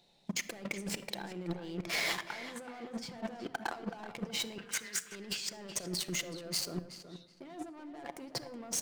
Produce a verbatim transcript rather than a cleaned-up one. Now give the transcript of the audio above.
Çünkü herkesin fikri aynı değil. Aynı zamanda dışarıdan orada arkadaşını getirirsin, yeni kişilerle tanışmış oluyorsun. Her zaman bir aktivite olması